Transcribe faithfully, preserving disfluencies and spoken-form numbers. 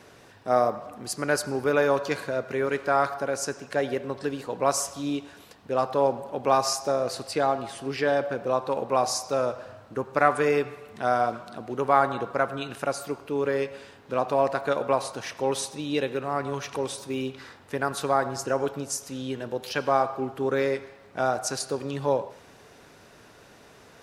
My jsme dnes mluvili o těch prioritách, které se týkají jednotlivých oblastí. Byla to oblast sociálních služeb, byla to oblast dopravy, budování dopravní infrastruktury, byla to ale také oblast školství, regionálního školství, financování zdravotnictví nebo třeba kultury, cestovního